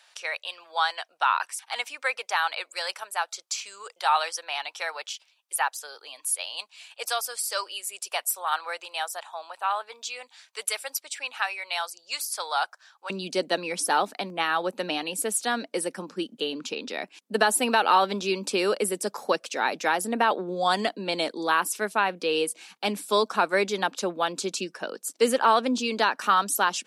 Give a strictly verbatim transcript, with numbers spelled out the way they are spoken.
in one box. And if you break it down, it really comes out to two dollars a manicure, which is absolutely insane. It's also so easy to get salon-worthy nails at home with Olive and June. The difference between how your nails used to look when you did them yourself and now with the Mani system is a complete game changer. The best thing about Olive and June, too, is it's a quick dry. Dries in about one minute, lasts for five days, and full coverage in up to one to two coats. Visit olive and june dot com slash